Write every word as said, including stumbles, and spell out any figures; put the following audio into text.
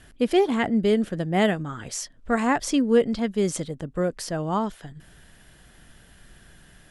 If it hadn't been for the meadow mice, perhaps he wouldn't have visited the brook so often.